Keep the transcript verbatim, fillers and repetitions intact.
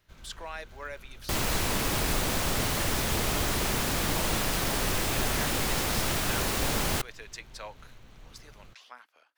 Subscribe wherever you've seen it. Twitter, TikTok. What was the other one? Clapper.